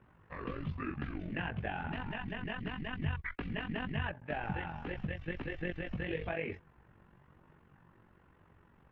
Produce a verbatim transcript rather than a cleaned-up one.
Nada, nada, nada, nada, nada, nada se, se, se, se, se, se, se le parece.